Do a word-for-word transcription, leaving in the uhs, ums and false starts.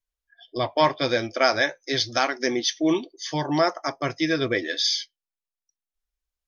La porta d'entrada és d'arc de mig punt format a partir de dovelles.